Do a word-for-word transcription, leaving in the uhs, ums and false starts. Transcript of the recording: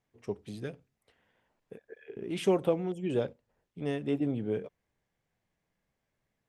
çok bizde. E, iş ortamımız güzel. Yine dediğim gibi